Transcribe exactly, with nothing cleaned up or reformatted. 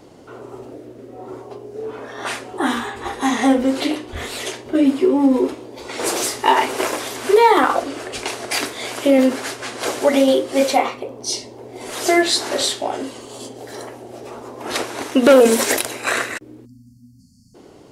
I have it for you. Alright, now we're gonna rate the jackets. First, this one. Boom.